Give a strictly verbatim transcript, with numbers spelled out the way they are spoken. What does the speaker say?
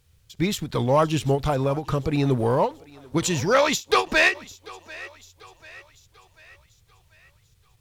Beast with the largest multi-level company in the world, which is really stupid.